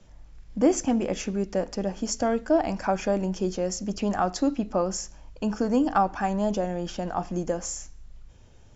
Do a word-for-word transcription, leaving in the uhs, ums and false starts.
This can be attributed to the historical and cultural linkages between our two peoples, including our Pioneer generation of leaders.